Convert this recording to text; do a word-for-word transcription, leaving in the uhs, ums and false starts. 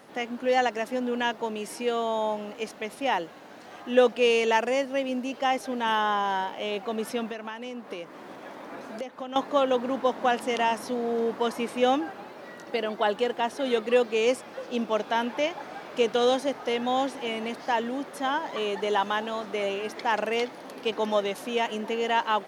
Está incluida la creación de una comisión especial. Lo que la red reivindica es una eh, comisión permanente. Desconozco los grupos cuál será su posición, pero en cualquier caso yo creo que es importante que todos estemos en esta lucha eh, de la mano de esta red que, como decía, integra a